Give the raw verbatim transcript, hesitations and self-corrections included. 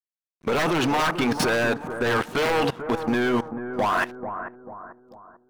But others mocking said, "They are filled with new wine."